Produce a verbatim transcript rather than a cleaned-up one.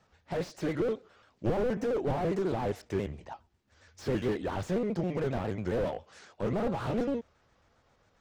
해시태그 월드 와일드 라이프 데이입니다. 세계 야생동물의 날인데요. 얼마나 많은